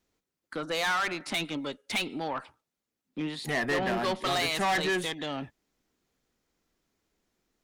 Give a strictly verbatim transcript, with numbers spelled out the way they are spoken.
Because they already tanking, but tank more. You just yeah, they're don't done. go for uh, last the Chargers, place. They're done.